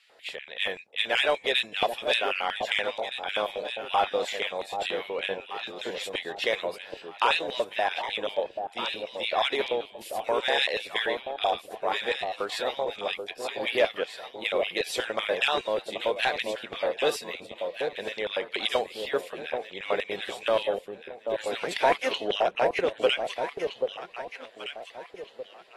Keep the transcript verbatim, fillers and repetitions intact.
And, and I don't get enough of it on our channel. I know a lot of those channels do, and they're just bigger channels. I love that, you know, the, the audio format is very uh, private and personal. Like, so we have just, you know, you get a certain amount of downloads, you know, that many people are listening, and then you're like, but you don't hear from them, you know what I mean? There's no, there's, I get a lot, I get a lot, I get a lot, I get a lot, I get a lot.